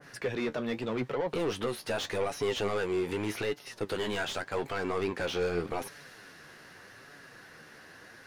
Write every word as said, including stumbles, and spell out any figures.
hry je tam nejaký nový prvok? Je už dosť ťažké vlastne niečo nové vymyslieť. Toto nie je až taká úplne novinka, že vlastne